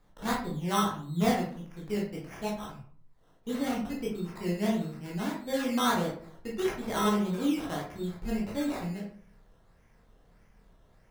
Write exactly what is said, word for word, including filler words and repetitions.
Captain Ron never takes a good step on it. His antipathies to Avengers are not very moderate, but this is on an insight to his penetration.